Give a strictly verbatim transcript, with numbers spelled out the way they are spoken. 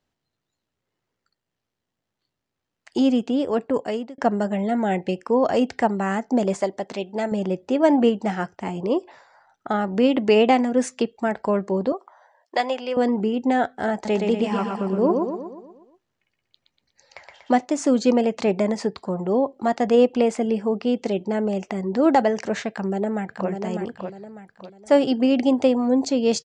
ಈ ರೀತಿ ಒಟ್ಟು ಐದು ಕಂಬಗಳನ್ನ ಮಾಡಬೇಕು. ಐದು ಕಂಬ ಆದಮೇಲೆ ಸ್ವಲ್ಪ ಥ್ರೆಡ್ನ ಮೇಲೆತ್ತಿ ಒಂದು ಬೀಡನ್ನ ಹಾಕ್ತಾಯಿನಿ. ಬೀಡ್ ಬೇಡ ಅನ್ನೋರು ಸ್ಕಿಪ್ ಮಾಡ್ಕೊಳ್ಬೋದು. ನಾನಿಲ್ಲಿ ಒಂದು ಬೀಡನ್ನ ಥ್ರೆಡ್ಡಿಗೆ ಹಾಕ್ಕೊಂಡು ಮತ್ತೆ ಸೂಜಿ ಮೇಲೆ ಥ್ರೆಡ್ಡನ್ನು ಸುತ್ತಕೊಂಡು ಮತ್ತು ಅದೇ ಪ್ಲೇಸಲ್ಲಿ ಹೋಗಿ ಥ್ರೆಡ್ನ ಮೇಲೆ ತಂದು ಡಬಲ್ ಕ್ರೋಶೆ ಕಂಬನ ಮಾಡ್ಕೊಳ್ತಾ ಇದ್ದೀನಿ. ಸೊ ಈ ಬೀಡ್ಗಿಂತ ಮುಂಚೆ ಎಷ್ಟು